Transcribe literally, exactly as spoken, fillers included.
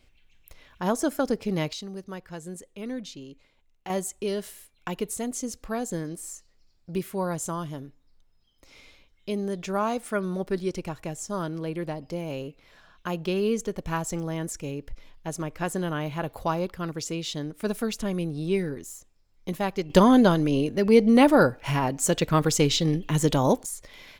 I also felt a connection with my cousin's energy, as if I could sense his presence before I saw him. In the drive from Montpellier to Carcassonne later that day, I gazed at the passing landscape as my cousin and I had a quiet conversation for the first time in years. In fact, it dawned on me that we had never had such a conversation as adults,